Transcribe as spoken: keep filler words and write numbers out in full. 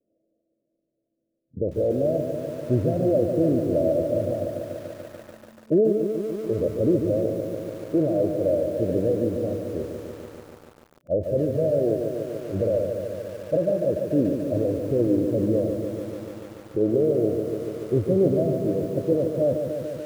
Desde fijar-ho al simple traçat. Un era fariseu i l'altre cobridor d'impostos. El fariseu dret pregava així en el seu interior: Déu meu, us dono gràcies perquè he estat